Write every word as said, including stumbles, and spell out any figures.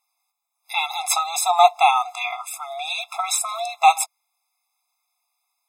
And it's always a letdown there. For me, personally, that's